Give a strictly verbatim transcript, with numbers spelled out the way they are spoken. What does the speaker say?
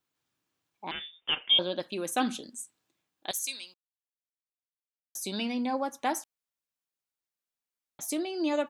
And with a few assumptions, assuming assuming they know what's best, assuming the other